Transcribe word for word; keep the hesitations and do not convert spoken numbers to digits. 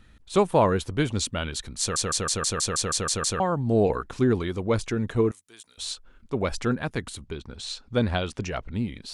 So far as the businessman is concerned, far more clearly the Western code of business, the Western ethics of business, than has the Japanese.